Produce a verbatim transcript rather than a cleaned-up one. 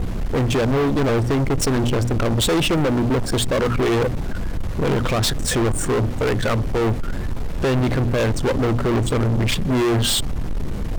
in general, you know, I think it's an interesting conversation when we look historically at when a classic two up front, for example. Then you compare it to what Liverpool have done in recent years.